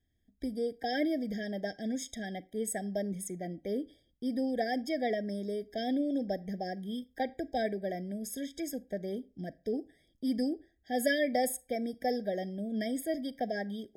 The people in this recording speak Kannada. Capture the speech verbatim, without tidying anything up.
ಒಪ್ಪಿಗೆ ಕಾರ್ಯವಿಧಾನದ ಅನುಷ್ಠಾನಕ್ಕೆ ಸಂಬಂಧಿಸಿದಂತೆ ಇದು ರಾಜ್ಯಗಳ ಮೇಲೆ ಕಾನೂನುಬದ್ಧವಾಗಿ ಕಟ್ಟುಪಾಡುಗಳನ್ನು ಸೃಷ್ಟಿಸುತ್ತದೆ ಮತ್ತು ಇದು ಹಜಾರ್ಡಸ್ ಕೆಮಿಕಲ್ಗಳನ್ನು ನೈಸರ್ಗಿಕವಾಗಿ